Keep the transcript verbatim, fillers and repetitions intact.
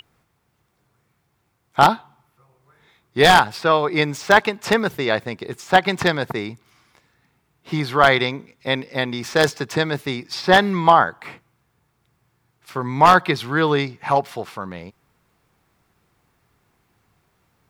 Huh? Yeah, so in Second Timothy, I think, it's Second Timothy, he's writing, and, and he says to Timothy, send Mark, for Mark is really helpful for me.